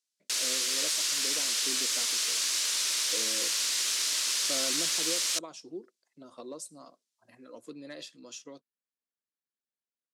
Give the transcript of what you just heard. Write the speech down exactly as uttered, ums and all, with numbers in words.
هي بس عشان بعيدة عن الفيلد بتاعتي شوية. آآ فالمنحة ديّة سبع شهور، إحنا خلّصنا يعني إحنا المفروض نناقش المشروع